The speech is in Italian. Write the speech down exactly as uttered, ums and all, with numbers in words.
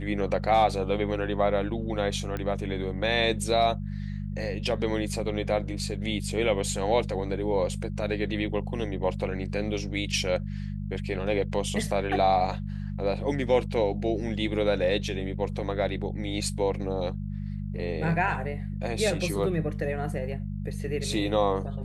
vino da casa, dovevano arrivare all'una e sono arrivati alle due e mezza. Eh, già abbiamo iniziato in ritardo il servizio. Io la prossima volta, quando arrivo, aspettare che arrivi qualcuno e mi porto la Nintendo Switch, perché non è che posso stare là. ad- O mi porto boh, un libro da leggere, mi porto magari boh, Mistborn. Eh, Magari. eh Io al sì, ci posto tuo vuole. mi porterei una sedia per sedermi Sì, no. quando